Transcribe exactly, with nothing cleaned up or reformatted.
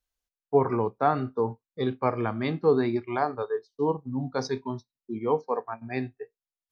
Por lo tanto, el Parlamento de Irlanda del Sur nunca se constituyó formalmente.